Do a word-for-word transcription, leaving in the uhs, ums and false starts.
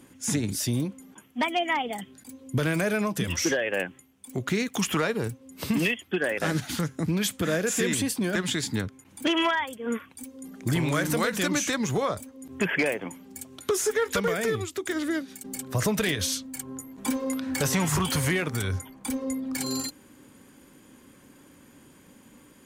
Sim. Sim. Bananeira. Bananeira não temos. Nespereira. O quê? Costureira? Nespereira. Ah, Nespereira temos, sim, senhor. Temos, sim, senhor. Limoeiro. Limoeiro também, também temos. Boa. Pessegueiro. Pessegueiro também, também temos, tu queres ver? Faltam três. Assim um fruto verde.